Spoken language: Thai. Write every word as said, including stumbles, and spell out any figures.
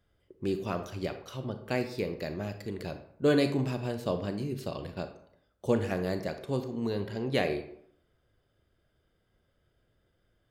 มีความขยับเข้ามาใกล้เคียงกันมากขึ้นครับโดยในกุมภาพันธ์สองพันยี่สิบสองนะครับคนหางานจากทั่วทุกเมืองทั้งใหญ่